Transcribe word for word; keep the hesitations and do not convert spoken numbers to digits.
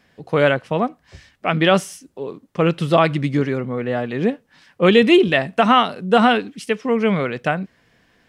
koyarak falan. Ben biraz para tuzağı gibi görüyorum öyle yerleri. Öyle değil de daha daha işte programı öğreten,